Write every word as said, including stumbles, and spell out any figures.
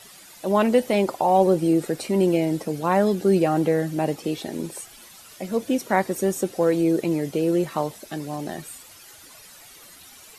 I wanted to thank all of you for tuning in to Wild Blue Yonder Meditations. I hope these practices support you in your daily health and wellness.